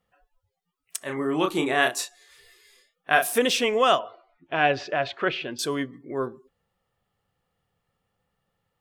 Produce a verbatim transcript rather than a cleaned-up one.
And we're looking at, at finishing well as, as Christians. So we, we're